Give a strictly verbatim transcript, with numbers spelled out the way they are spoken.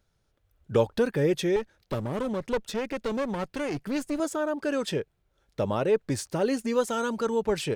Doctor કહે છે, તમારો મતલબ છે કે તમે માત્ર એકવીસ દિવસ આરામ કર્યો છે? તમારે પીસ્તાલીસ દિવસ આરામ કરવો પડશે.